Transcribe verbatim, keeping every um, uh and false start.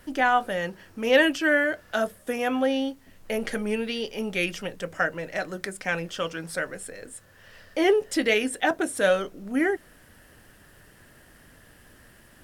Galvin, Manager of Family and Community Engagement Department at Lucas County Children's Services. In today's episode, we're